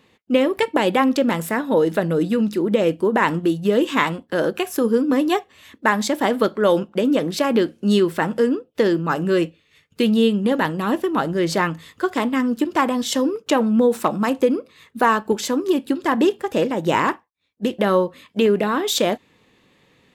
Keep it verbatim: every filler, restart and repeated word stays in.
Nếu các bài đăng trên mạng xã hội và nội dung chủ đề của bạn bị giới hạn ở các xu hướng mới nhất, bạn sẽ phải vật lộn để nhận ra được nhiều phản ứng từ mọi người. Tuy nhiên, nếu bạn nói với mọi người rằng có khả năng chúng ta đang sống trong mô phỏng máy tính và cuộc sống như chúng ta biết có thể là giả, biết đâu điều đó sẽ